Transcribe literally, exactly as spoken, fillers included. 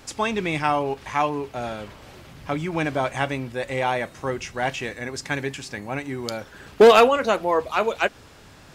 explain to me how how uh, how you went about having the A I approach Ratchet, and it was kind of interesting. Why don't you? Uh... Well, I want to talk more. I would.